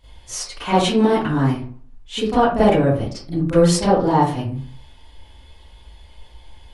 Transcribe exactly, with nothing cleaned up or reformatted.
Catching my eye, she thought better of it and burst out laughing.